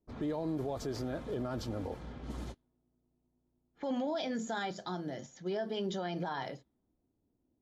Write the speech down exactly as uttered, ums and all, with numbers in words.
beyond what is imaginable. For more insight on this, we are being joined live